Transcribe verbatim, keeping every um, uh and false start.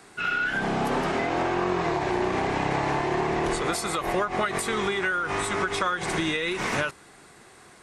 So this is a four point two liter supercharged V eight. It has